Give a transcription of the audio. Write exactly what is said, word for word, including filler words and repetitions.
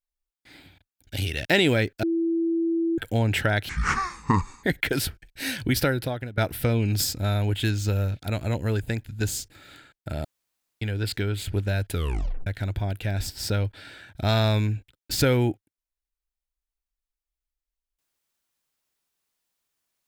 I hate it. Anyway, uh, on track because we started talking about phones, uh, which is uh, I don't I don't really think that this uh, you know this goes with that uh, that kind of podcast. So um, so.